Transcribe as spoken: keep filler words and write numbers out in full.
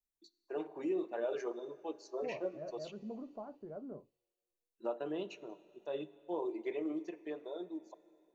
tranquilo, tá ligado? Jogando, pô, deslanchando. Pô, é, é pra cima grupo fácil, tá ligado, meu? Exatamente, meu. E tá aí, pô, Grêmio e Inter penando,